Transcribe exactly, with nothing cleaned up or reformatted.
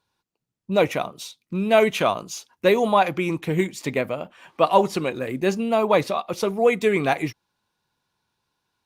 No chance. No chance. They all might have been cahoots together, but ultimately, there's no way. So, so Roy doing that is